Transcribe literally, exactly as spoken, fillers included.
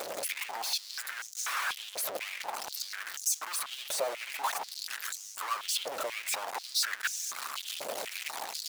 Просто написали кухню, Влада Сінкова, це